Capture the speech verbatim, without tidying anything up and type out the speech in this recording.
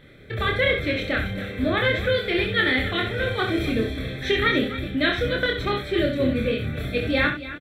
পাচারের চেষ্টা মহারাষ্ট্র ও তেলেঙ্গানায় পাঠানোর কথা ছিল, সেখানে নাশকতার ছক ছিল জঙ্গিদের। একটি